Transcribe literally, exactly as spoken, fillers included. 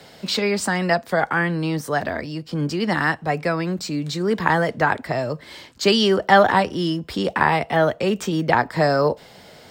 Make sure you're signed up for our newsletter. You can do that by going to julie pilot dot co, J U L I E P I L A T dot co.